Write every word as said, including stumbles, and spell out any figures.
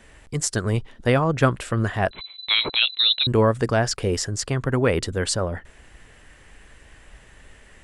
Instantly, they all jumped from the hat door of the glass case and scampered away to their cellar.